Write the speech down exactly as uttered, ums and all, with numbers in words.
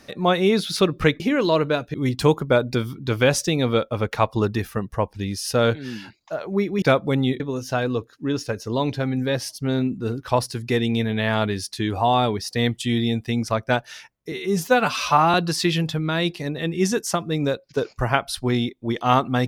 My ears were sort of pricked. I hear a lot about people, we talk about div- divesting of a, of a couple of different properties. So mm. uh, we, we up when you people that say, look, real estate's a long-term investment, the cost of getting in and out is too high with stamp duty and things like that. Is that a hard decision to make? And and is it something that, that perhaps we, we aren't making